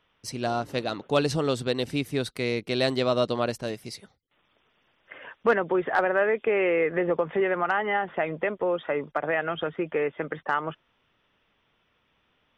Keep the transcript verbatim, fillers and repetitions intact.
y la FEGAM. ¿Cuáles son os beneficios que, que le han llevado a tomar esta decisión? Bueno, pois a verdade é que desde o Concello de Moraña, se hai un tempo, se hai un par de anos así, que sempre estábamos